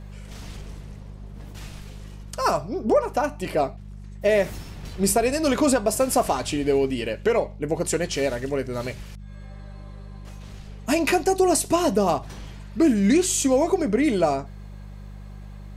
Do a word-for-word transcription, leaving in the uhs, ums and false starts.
Ah, buona tattica. Eh, mi sta rendendo le cose abbastanza facili, devo dire. Però l'evocazione c'era, che volete da me? Ha incantato la spada! Bellissimo, ma come brilla!